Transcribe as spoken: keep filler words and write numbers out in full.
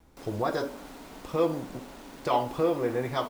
ผมว่าจะเพิ่มจองเพิ่มเลยนะครับ